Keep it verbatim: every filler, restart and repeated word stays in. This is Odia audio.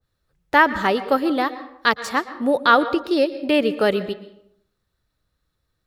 ତା ଭାଇ କହିଲା, ଆଚ୍ଛା ମୁଁ ଆଉ ଟିକିଏ ଡେରି କରିବି ।